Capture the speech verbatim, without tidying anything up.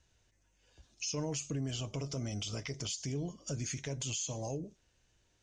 Són els primers apartaments d'aquest estil edificats a Salou.